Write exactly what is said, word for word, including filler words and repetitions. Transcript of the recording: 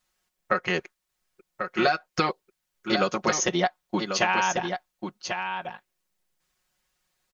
Ok, plato, y el otro pues plato, sería y el otro pues cuchara. sería cuchara.